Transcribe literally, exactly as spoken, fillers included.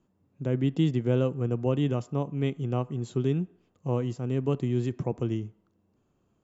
diabetes develop when the body does not make enough insulin or is unable to use it properly